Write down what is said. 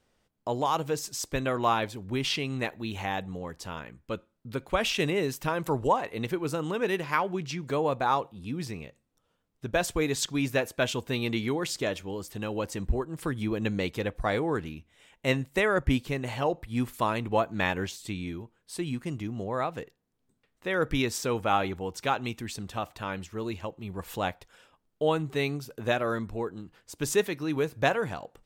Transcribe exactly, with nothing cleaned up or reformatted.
A lot of us spend our lives wishing that we had more time. But the question is, time for what? And if it was unlimited, how would you go about using it? The best way to squeeze that special thing into your schedule is to know what's important for you and to make it a priority. And therapy can help you find what matters to you so you can do more of it. Therapy is so valuable. It's gotten me through some tough times, really helped me reflect on things that are important, specifically with BetterHelp.